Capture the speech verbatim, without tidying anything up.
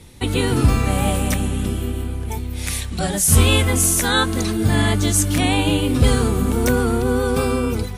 You, babe, but I see there's something I just can't do.